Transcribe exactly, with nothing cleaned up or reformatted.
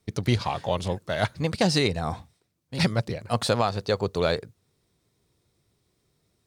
vittu vihaa konsultteja. Niin mikä siinä on? En mä tiedä. Onko se vaan se, että joku tulee